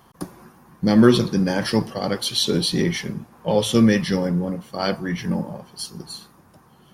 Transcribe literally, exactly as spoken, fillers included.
Members of the Natural Products Association also may join one of five regional offices.